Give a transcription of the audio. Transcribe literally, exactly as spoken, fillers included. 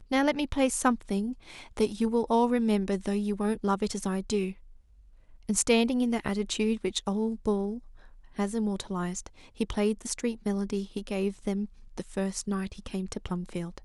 Now let me play something that you will all remember, though you won't love it as I do." And standing in the attitude which old Bull has immortalized, he played the street melody he gave them the first night he came to Plumfield.